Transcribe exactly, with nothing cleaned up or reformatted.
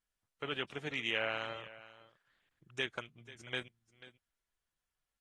Pero yo preferiría del can- me-